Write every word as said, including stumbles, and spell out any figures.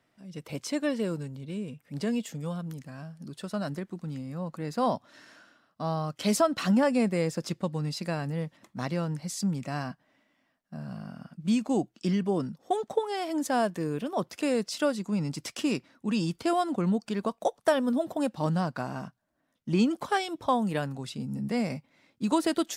이제 대책을 세우는 일이 굉장히 중요합니다. 놓쳐서는 안 될 부분이에요. 그래서 어, 개선 방향에 대해서 짚어보는 시간을 마련했습니다. 어, 미국, 일본, 홍콩의 행사들은 어떻게 치러지고 있는지, 특히 우리 이태원 골목길과 꼭 닮은 홍콩의 번화가 린콰인펑이라는 곳이 있는데 이곳에도